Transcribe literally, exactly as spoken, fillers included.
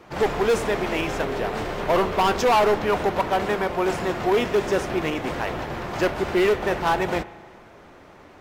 को पुलिस ने भी नहीं समझा और उन पांचों आरोपियों को पकड़ने में पुलिस ने कोई दिलचस्पी नहीं दिखाई, जबकि पीड़ित ने थाने में